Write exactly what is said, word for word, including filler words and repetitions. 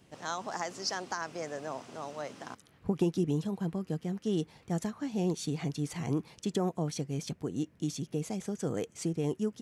然后还是像大便的那种那种味道。附近居民向环保局检举，调查发现是旱之蚕，这种黑色的设备，伊是加塞所做的，虽然有。